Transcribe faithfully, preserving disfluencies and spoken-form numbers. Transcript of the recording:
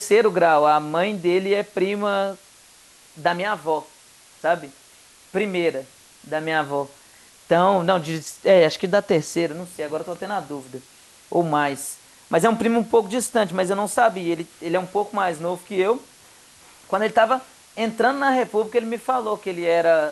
terceiro grau, a mãe dele é prima da minha avó, sabe? Primeira da minha avó. Então, não, de, é, acho que da terceira, não sei, agora eu tô tendo a dúvida. Ou mais. Mas é um primo um pouco distante, mas eu não sabia. Ele, ele é um pouco mais novo que eu. Quando ele tava entrando na República, ele me falou que ele era